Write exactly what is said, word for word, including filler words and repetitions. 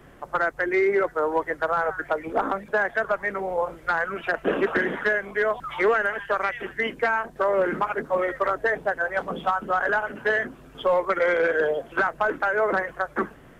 Fratelillo, pero hubo que internar al hospital Dudán. Ayer también hubo una denuncia de principio de incendio y bueno, esto ratifica todo el marco de protesta que veníamos llevando adelante sobre la falta de obras de infraestructura